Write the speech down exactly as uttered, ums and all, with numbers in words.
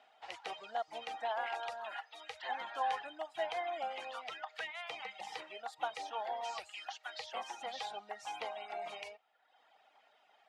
e todo la punta, y todo lo ve. Sigue los pasos, es eso donde esté.